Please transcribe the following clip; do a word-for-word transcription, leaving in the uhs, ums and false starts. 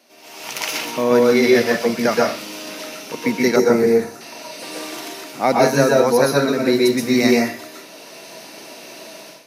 और ये है पपीता, पपीते का पेड़। आधे से ज़्यादा बहुत सारे मैंने बेच भी दिए हैं।